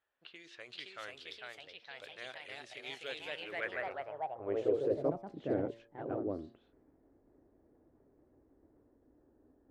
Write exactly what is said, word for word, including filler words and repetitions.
Thank you, thank you kindly. But now everything is ready for the wedding. And we shall set off to church at once.